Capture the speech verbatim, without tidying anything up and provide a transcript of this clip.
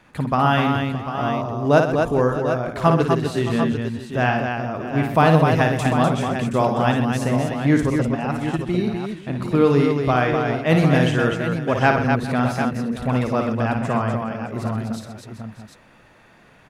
combined, uh, let the court uh, come to the decision that uh, we finally had too much, we can draw a line in the sand, here's what the math should be, and clearly by any measure, what happened in Wisconsin in the twenty eleven map drawing is unconstitutional.